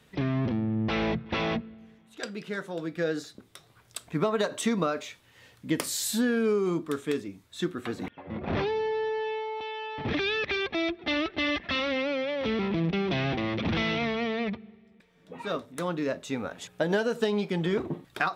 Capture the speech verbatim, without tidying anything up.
Just got to be careful because if you bump it up too much, it gets super fizzy, super fizzy. So you don't want to do that too much. Another thing you can do, out